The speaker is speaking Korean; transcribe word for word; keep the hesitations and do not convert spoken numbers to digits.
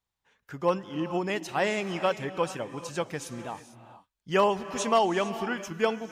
그건 일본의 자해행위가 될 것이라고 지적했습니다. 이어 후쿠시마 오염수를 주변국